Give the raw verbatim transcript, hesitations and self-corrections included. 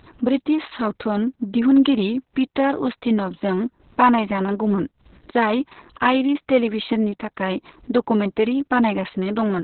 British सावथुन दिहुनगिरि पीटार उस्टिनभजों बानायजानांगौमोन, जाय आइरिश टेलीविजननि थाखाय डकुमेन्टारि बानायगासिनो दंमोन।